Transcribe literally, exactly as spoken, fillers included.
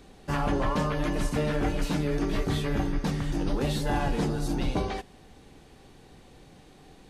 How long I can stare at your picture and wish that it was me.